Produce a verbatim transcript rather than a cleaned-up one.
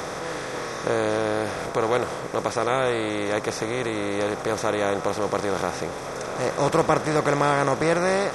Eh, pero bueno, no pasa nada y hay que seguir y pensar ya en el próximo partido de Racing. Eh, otro partido que el Málaga no pierde,